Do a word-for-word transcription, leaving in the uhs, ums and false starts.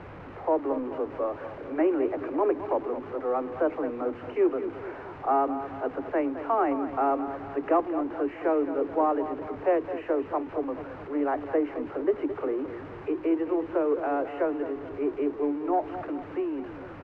problems of uh, mainly economic problems that are unsettling most Cubans. Um, at the same time, um, the government has shown that while it is prepared to show some form of relaxation politically, it, it has also uh, shown that it, it, it will not concede